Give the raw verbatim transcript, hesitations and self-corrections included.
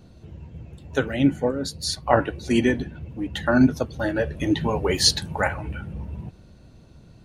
The rainforests are depleted, we turned the planet into a waste ground.